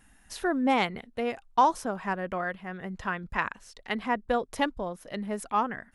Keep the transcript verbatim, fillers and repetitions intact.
As for men, they also had adored him in time past, and had built temples in his honor.